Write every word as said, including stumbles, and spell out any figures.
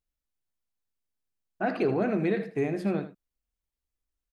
Ah, qué bueno, mira que te den eso.